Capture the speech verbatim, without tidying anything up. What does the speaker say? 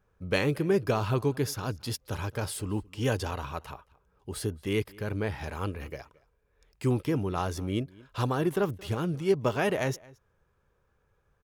bank میں گاہکوں کے ساتھ جس طرح کا سلوک کیا جا رہا تھا اسے دیکھ کر میں حیران رہ گیا کیونکہ ملازمین ہماری طرف دھیان دیے بغیر ایسے